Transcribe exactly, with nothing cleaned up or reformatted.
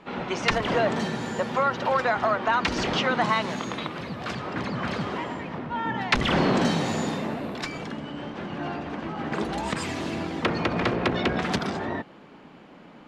This isn't good. The First Order are about to secure the hangar.